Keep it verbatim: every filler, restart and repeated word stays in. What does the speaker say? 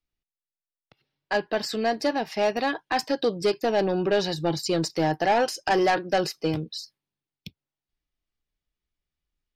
El personatge de Fedra ha estat objecte de nombroses versions teatrals al llarg dels temps.